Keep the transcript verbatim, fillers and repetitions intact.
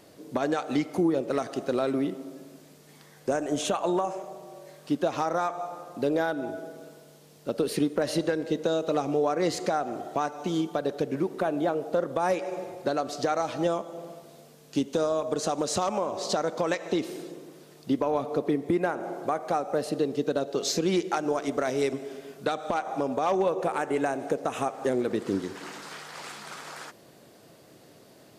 banyak liku yang telah kita lalui, dan insya-Allah kita harap dengan Datuk Seri Presiden kita telah mewariskan parti pada kedudukan yang terbaik dalam sejarahnya, kita bersama-sama secara kolektif di bawah kepimpinan bakal Presiden kita Datuk Seri Anwar Ibrahim dapat membawa keadilan ke tahap yang lebih tinggi.